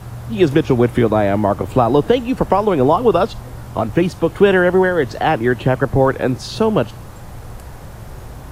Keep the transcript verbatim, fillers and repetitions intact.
He is Mitchell Whitfield. I am Marco Flatlow. Thank you for following along with us on Facebook, Twitter, everywhere. It's at Your Tech Report, and so much